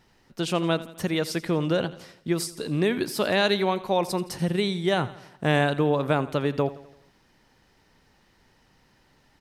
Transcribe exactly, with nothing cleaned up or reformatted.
med tre sekunder. Just nu så är Johan Karlsson trea. Eh, då väntar vi dock